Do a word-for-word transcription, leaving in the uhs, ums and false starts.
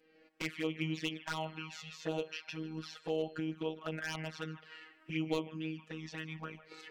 If you're using our easy search tools for Google and Amazon, you won't need these anyway.